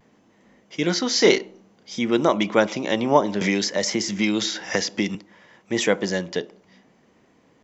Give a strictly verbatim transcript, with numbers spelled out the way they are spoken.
he also said he will not be granting any more interviews as his views has been misrepresented